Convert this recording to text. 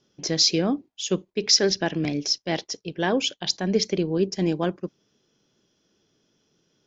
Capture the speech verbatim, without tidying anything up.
Subpíxels vermells, verds i blaus estan distribuïts en igual proporció.